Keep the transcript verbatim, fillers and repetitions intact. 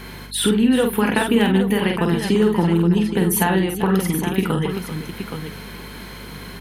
Su libro fue rápidamente reconocido como indispensable por los científicos de